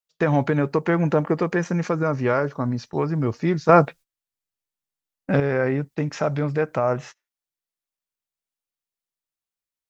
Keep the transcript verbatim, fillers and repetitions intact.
Interrompendo, eu tô perguntando porque eu tô pensando em fazer uma viagem com a minha esposa e meu filho, sabe? É, aí eu tenho que saber uns detalhes.